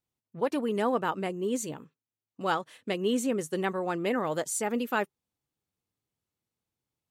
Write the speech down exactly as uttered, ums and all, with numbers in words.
What do we know about magnesium? Well, magnesium is the number one mineral that seventy-five